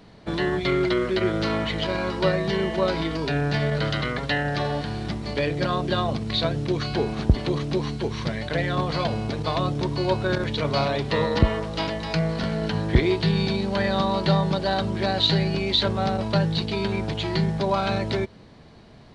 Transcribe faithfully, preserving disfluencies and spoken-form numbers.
Belle grande blonde qui sonne pouche-pouche, pouche-pouche-pouche, un crayon jaune, me demande pourquoi que je travaille pas. J'ai dit, voyons donc madame, j'ai essayé, ça m'a fatigué, puis tu peux voir que